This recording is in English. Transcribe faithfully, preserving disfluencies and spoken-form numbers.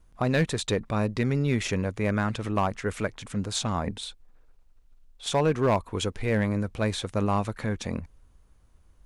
I noticed it by a diminution of the amount of light reflected from the sides. Solid rock was appearing in the place of the lava coating.